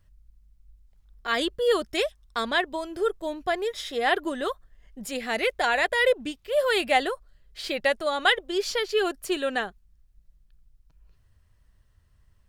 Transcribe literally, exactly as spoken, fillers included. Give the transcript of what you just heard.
আইপিওতে আমার বন্ধুর কোম্পানির শেয়ারগুলো যে হারে তাড়াতাড়ি বিক্রি হয়ে গেল সেটা তো আমার বিশ্বাসই হচ্ছিল না!